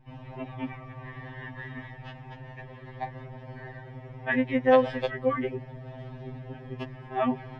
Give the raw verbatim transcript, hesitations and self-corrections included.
I can tell she's recording. Oh.